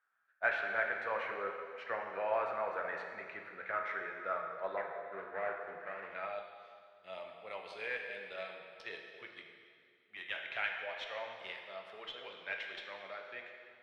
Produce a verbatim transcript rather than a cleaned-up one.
Ashley McIntosh, who were strong guys, and I was only a skinny kid from the country, and um, I loved doing weights and training hard um, when I was there, and um, yeah, quickly you know, became quite strong. Yeah. Unfortunately, wasn't naturally strong, I don't think.